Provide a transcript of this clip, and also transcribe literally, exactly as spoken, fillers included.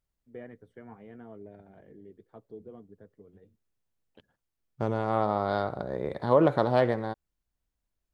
يعني تسوية معينة، ولا اللي بيتحط قدامك بتاكله، ولا ايه؟ انا هقول لك على حاجه. انا